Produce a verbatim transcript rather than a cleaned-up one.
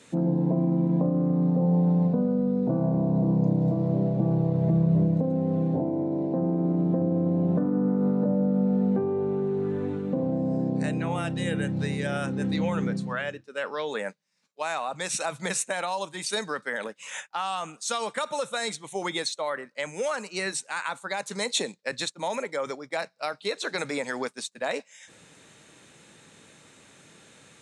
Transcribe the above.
Had no idea that the uh, that the ornaments were added to that roll-in. Wow, I miss, I've missed that all of December, apparently. Um, so a couple of things before we get started. And one is, I, I forgot to mention uh, just a moment ago that we've got, our kids are going to be in here with us today.